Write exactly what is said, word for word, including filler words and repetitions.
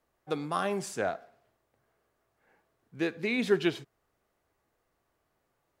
the mindset that these are just